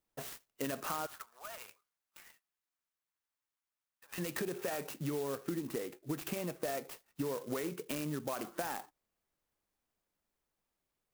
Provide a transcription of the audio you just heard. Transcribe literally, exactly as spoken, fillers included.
in a positive way, then they could affect your food intake, which can affect your weight and your body fat.